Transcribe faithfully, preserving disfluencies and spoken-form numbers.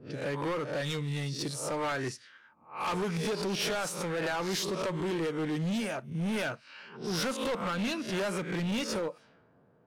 Китай-город, они у меня интересовались. А вы где-то участвовали, а вы что-то были? Я говорю, нет, нет. Уже в тот момент я заприметил